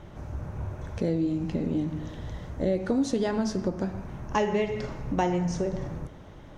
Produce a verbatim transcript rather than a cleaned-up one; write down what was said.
Qué bien, qué bien. Eh, ¿Cómo se llama su papá? Alberto Valenzuela.